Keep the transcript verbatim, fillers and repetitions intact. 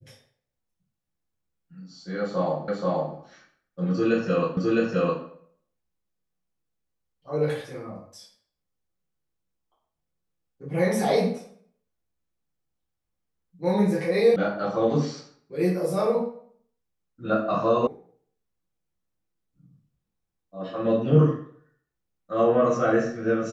بس هي صعبة، هي صعبة. طب ما تقول لي اختيارات، ما تقول لي اختيارات. اقول لك اختيارات: ابراهيم سعيد، مؤمن زكريا، لا خالص. وليد ازارو، لا خالص. محمد نور. أول مرة أسمع الاسم ده بس.